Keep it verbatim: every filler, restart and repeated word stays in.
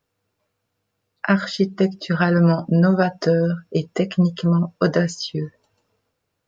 Architecturalement novateur et techniquement audacieux.